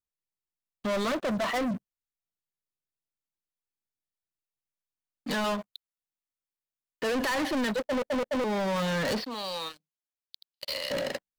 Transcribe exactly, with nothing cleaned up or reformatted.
والله طب ده حلو. اه. طب انت عارف ان بيت اللي كانوا اسمه آه،